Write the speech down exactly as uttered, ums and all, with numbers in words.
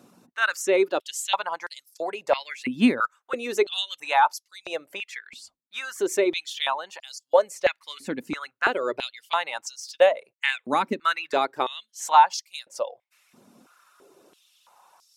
that have saved up to seven hundred forty dollars a year when using all of the app's premium features. Use the Savings Challenge as one step closer to feeling better about your finances today at rocketmoney.com slash cancel.